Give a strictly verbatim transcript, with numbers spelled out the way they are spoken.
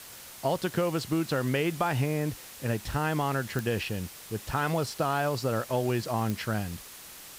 Alta-Covas boots are made by hand in a time-honored tradition with timeless styles that are always on trend.